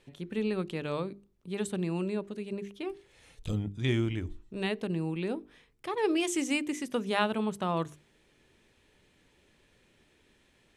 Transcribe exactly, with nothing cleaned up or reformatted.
Εκεί πριν λίγο καιρό, γύρω στον Ιούνιο, οπότε γεννήθηκε. Τον δύο Ιουλίου. Ναι, τον Ιούλιο. Κάναμε μία συζήτηση στο διάδρομο στα Όρθ.